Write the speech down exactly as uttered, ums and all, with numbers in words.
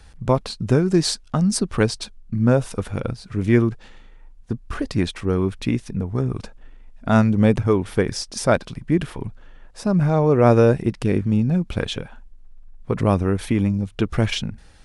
But though this unsuppressed mirth of hers revealed the prettiest row of teeth in the world, and made the whole face decidedly beautiful, somehow or other it gave me no pleasure, but rather a feeling of depression.